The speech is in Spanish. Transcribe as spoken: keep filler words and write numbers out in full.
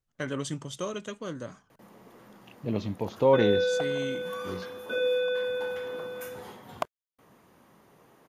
El de los impostores, ¿te acuerdas? De los impostores. Sí. Pues,